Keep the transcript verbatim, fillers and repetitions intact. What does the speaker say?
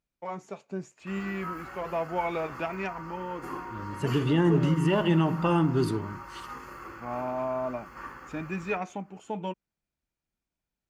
un certain style, histoire d'avoir la dernière mode. Ça devient un désir et non pas un besoin. Voilà. C'est un désir à cent pour cent dans